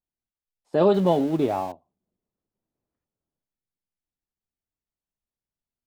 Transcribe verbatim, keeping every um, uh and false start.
谁会这么无聊？